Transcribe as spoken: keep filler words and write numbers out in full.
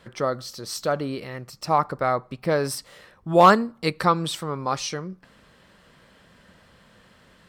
drugs to study and to talk about because, one, it comes from a mushroom.